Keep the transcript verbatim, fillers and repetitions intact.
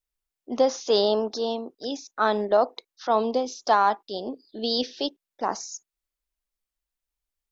The same game is unlocked from the start in Wii Fit Plus.